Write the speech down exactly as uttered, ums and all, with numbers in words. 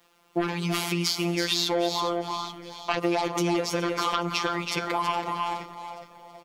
What are you feasting your soul on? Are they ideas that are contrary to God?